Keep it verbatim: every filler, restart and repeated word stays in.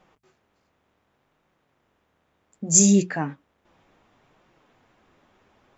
дико